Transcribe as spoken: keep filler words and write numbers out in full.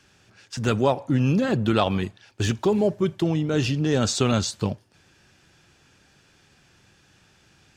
c'est d'avoir une aide de l'armée. Parce que comment peut-on imaginer un seul instant